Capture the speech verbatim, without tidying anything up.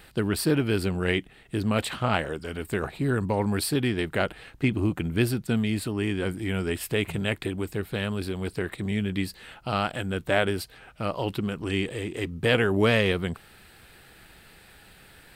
the recidivism rate is much higher, that if they're here in Baltimore City, they've got people who can visit them easily, that, you know, they stay connected with their families and with their communities, uh, and that that is uh, ultimately a, a better way of